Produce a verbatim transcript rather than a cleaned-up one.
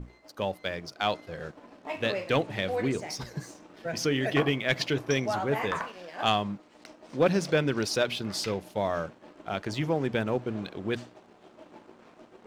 golf bags out there that don't have wheels. Right. So you're getting extra things well, with it. Um, what has been the reception so far? Because uh, you've only been open with